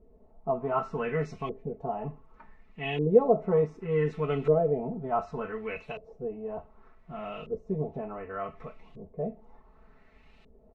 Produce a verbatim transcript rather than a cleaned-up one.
of the oscillator as a function of time. And the yellow trace is what I'm driving the oscillator with. That's the, uh, uh, the signal generator output. Okay.